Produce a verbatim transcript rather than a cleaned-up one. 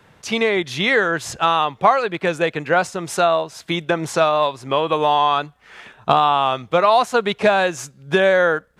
teenage years, um, partly because they can dress themselves, feed themselves, mow the lawn, um, but also because they're